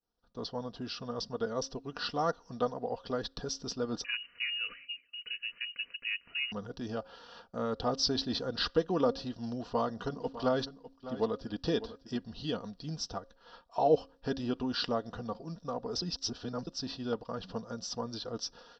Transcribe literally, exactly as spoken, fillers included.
Das war natürlich schon erstmal der erste Rückschlag und dann aber auch gleich Test des Levels. Man hätte hier äh, tatsächlich einen spekulativen Move wagen können, obgleich die Volatilität eben hier am Dienstag auch hätte hier durchschlagen können nach unten, aber es richtet sich hier der Bereich von eins Komma zwanzig als